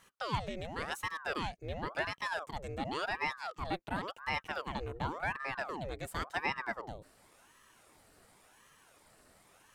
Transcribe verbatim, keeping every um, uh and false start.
ಇಲ್ಲಿ ನಿಮ್ಮ ಹೆಸರಿದ್ದರೆ ನಿಮ್ಮ ಗಣಕ ಯಂತ್ರದಿಂದ ನೇರವಾಗಿ ಎಲೆಕ್ಟ್ರಾನಿಕ್ ದಾಖಲೆಗಳನ್ನು ಡೌನ್ಲೋಡ್ ಮಾಡಲು ನಿಮಗೆ ಸಾಧ್ಯವಾಗಬಹುದು.